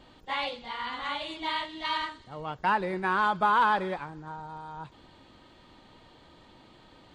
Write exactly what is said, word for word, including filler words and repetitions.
La ilaha illallah. Tawakkal na bari ana.